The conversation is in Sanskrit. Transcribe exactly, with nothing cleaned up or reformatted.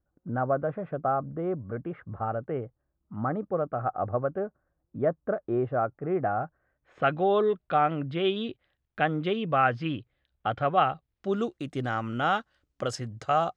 नवदशशताब्दे ब्रिटिश् भारते मणिपुरतः अभवत्, यत्र एषा क्रीडा सगोल् काङ्गजेइ कञ्जैबाज़ी, अथवा पुलु इति नाम्ना प्रसिद्धा।